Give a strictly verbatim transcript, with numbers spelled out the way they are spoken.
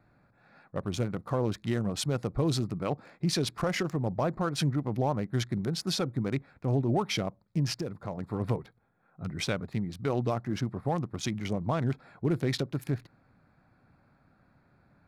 Representative Carlos Guillermo Smith opposes the bill. He says pressure from a bipartisan group of lawmakers convinced the subcommittee to hold a workshop instead of calling for a vote. Under Sabatini's bill, doctors who performed the procedures on minors would have faced up to fifty